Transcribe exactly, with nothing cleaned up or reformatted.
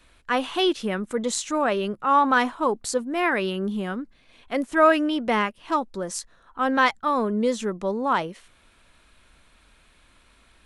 I hate him for destroying all my hopes of marrying him and throwing me back helpless on my own miserable life.